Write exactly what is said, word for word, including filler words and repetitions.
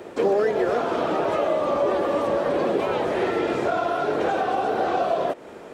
Tour in Europe.